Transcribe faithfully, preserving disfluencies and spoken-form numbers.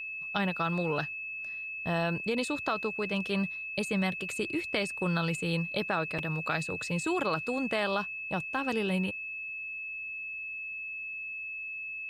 ainakaan mulle. Jenni suhtautuu kuitenkin esimerkiksi yhteiskunnallisiin epäoikeudenmukaisuuksiin suurella tunteella ja ottaa välillä niin